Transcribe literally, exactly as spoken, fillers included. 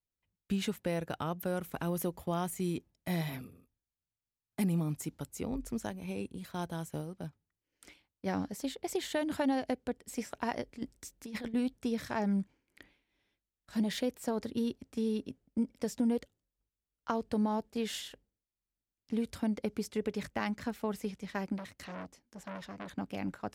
Bischofberger abwerfen, auch so quasi ähm, eine Emanzipation, um zu sagen, hey, ich kann das selber. Ja, es ist, es ist schön, können jemand, sich, äh, die Leute dich ähm, können schätzen oder ich, die, dass du nicht automatisch die Leute können etwas darüber dich denken, vor sich dich eigentlich kennen. Das habe ich eigentlich noch gerne gehabt.